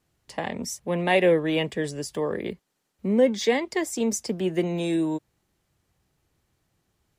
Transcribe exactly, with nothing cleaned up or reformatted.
times when Mido re-enters the story. Magenta seems to be the new